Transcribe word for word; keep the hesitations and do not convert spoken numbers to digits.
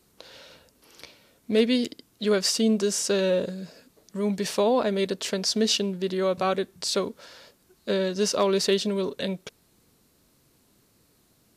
Maybe you have seen this uh, room before. I made a transmission video about it, so uh, this auralization will include